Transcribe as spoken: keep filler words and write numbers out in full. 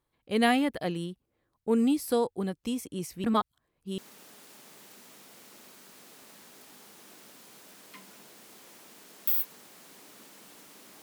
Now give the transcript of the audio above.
عنایت علی انیس سو انتیس عیسوی